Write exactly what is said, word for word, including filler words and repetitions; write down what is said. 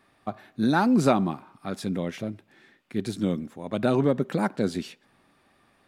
Langsamer als in Deutschland geht es nirgendwo. Aber darüber beklagt er sich.